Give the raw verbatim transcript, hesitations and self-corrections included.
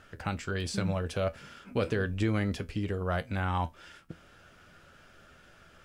the country, similar to what they're doing to Peter right now.